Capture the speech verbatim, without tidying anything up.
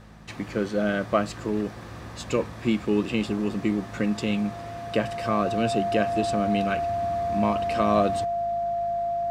because uh, bicycle stopped people, they changed the rules on people printing gift cards. And when I say gift this time I mean like marked cards.